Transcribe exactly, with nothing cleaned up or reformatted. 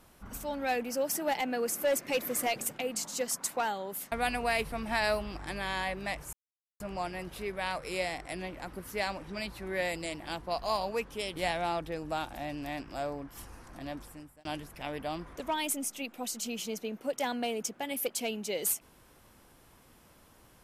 Thorne Road is also where Emma was first paid for sex, aged just twelve. I ran away from home and I met someone and she was out here and I could see how much money she was earning and I thought, oh, wicked, yeah, I'll do that, and then loads. And ever since then I just carried on. The rise in street prostitution is being put down mainly to benefit changes.